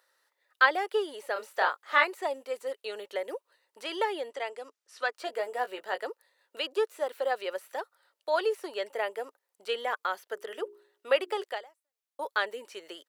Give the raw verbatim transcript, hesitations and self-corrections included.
అలాగే ఈ సంస్థ హ్యాండ్ శానిటైజర్ యూనిట్లను జిల్లా యంత్రాంగం, స్వచ్ఛ గంగా విభాగం, విద్యుత్ సరఫరా వ్యవస్థ, పోలీసు యంత్రాంగం, జిల్లా ఆస్పత్రులు, మెడికల్ కళాశాలలకు అందించింది.